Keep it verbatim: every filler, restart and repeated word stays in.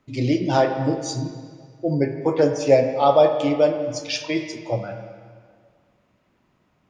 die Gelegenheit nutzen, um mit potenziellen Arbeitgebern ins Gespräch zu kommen.